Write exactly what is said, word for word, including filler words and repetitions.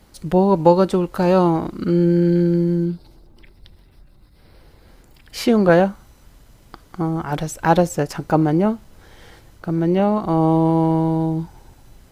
뭐, 뭐가 좋을까요? 음, 쉬운가요? 어, 알았, 알았어요. 잠깐만요. 잠깐만요. 어,